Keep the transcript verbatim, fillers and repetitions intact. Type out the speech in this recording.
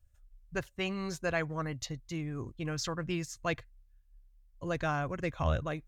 the things that I wanted to do, you know, sort of these like, like, uh, what do they call it? Like